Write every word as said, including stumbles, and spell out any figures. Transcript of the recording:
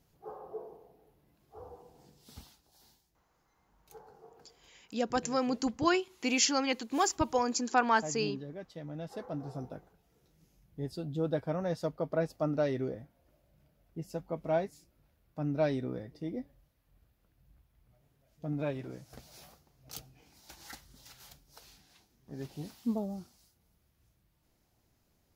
Я, по-твоему, тупой? Ты решила мне тут мозг пополнить информацией? छह महीने से पंद्रह साल तक। ये जो देखा रहा हूँ ना, ये सब का प्राइस पंद्रह यूरो है। इस सब का प्राइस पंद्रह यूरो है, ठीक है? पंद्रह यूरो है। ये देखिए बाबा,